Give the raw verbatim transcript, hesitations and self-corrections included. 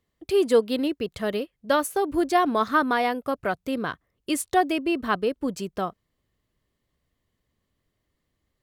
କୋଠିଯୋଗିନୀ ପୀଠରେ ଦଶଭୁଜା ମହାମାୟାଙ୍କ ପ୍ରତିମା ଇଷ୍ଟଦେବୀ ଭାବେ ପୂଜିତ ।